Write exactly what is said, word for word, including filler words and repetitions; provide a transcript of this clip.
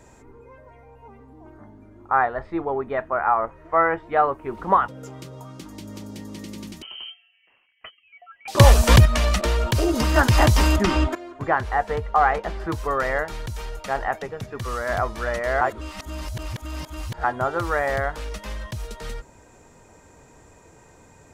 Alright, let's see what we get for our first yellow cube. Come on. Go! Oh, we got an epic, dude. We got an epic. Alright, a super rare. Got an epic, a super rare, a rare. Another rare.